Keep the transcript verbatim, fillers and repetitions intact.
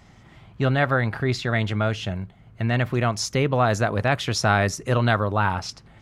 you'll never increase your range of motion. And then if we don't stabilize that with exercise, it'll never last.